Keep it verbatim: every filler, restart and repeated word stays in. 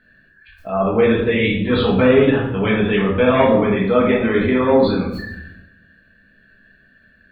Uh, the way that they disobeyed, the way that they rebelled, the way they dug in their heels and